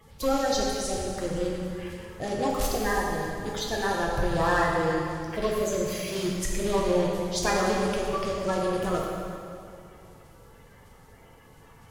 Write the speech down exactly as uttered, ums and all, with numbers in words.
Toda a gente fizer um bocadinho, não custa nada, não custa nada apoiar, querer fazer um feat, querer estar ali naquele, naquele, naquela